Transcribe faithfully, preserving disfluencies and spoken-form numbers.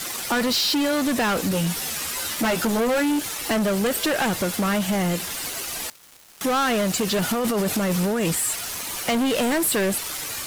art a shield about me, my glory and the lifter up of my head. Cry unto Jehovah with my voice, and he answereth